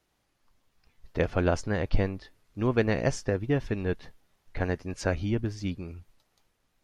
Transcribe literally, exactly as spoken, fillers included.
Der Verlassene erkennt, nur wenn er Esther wiederfindet, kann er den Zahir besiegen.